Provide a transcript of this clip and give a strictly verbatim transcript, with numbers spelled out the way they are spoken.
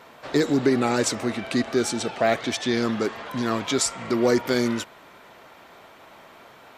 It would be nice if we could keep this as a practice gym, but, you know, just the way things